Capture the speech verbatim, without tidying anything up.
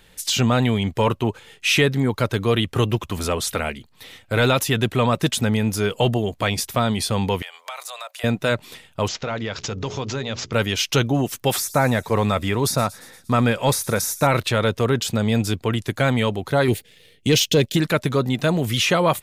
wstrzymaniu importu siedmiu kategorii produktów z Australii. Relacje dyplomatyczne między obu państwami są bowiem bardzo napięte. Australia chce dochodzenia w sprawie szczegółów powstania koronawirusa. Mamy ostre starcia retoryczne między politykami obu krajów. Jeszcze kilka tygodni temu wisiała w